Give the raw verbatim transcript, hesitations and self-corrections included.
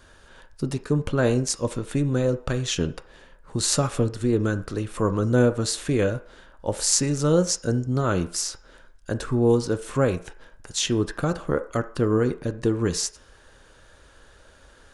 to the complaints of a female patient who suffered vehemently from a nervous fear of scissors and knives, and who was afraid that she would cut her artery at the wrist.